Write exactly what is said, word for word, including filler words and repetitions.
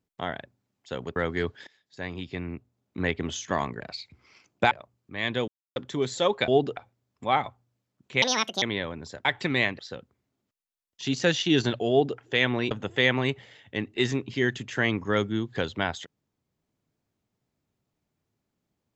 All right. So with Grogu saying he can make him stronger. Yes. Back Mando up to Ahsoka. Old, wow. Cameo, cameo in this episode. Back to Mando episode. She says she is an old family of the family and isn't here to train Grogu because Master.